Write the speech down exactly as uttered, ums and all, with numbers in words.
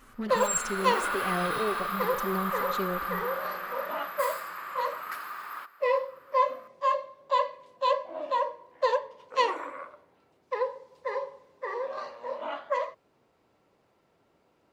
When at last he released the arrow, all but knocked a long fracture open.